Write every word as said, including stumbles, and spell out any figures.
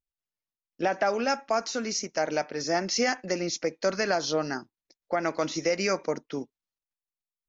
La taula pot sol·licitar la presència de l'inspector de la zona, quan ho consideri oportú.